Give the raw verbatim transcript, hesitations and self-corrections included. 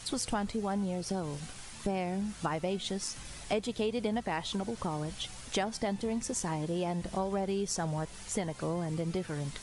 was twenty-one years old, fair, vivacious, educated in a fashionable college, just entering society and already somewhat cynical and indifferent.